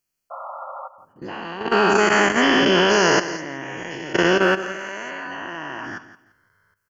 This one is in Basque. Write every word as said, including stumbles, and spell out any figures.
La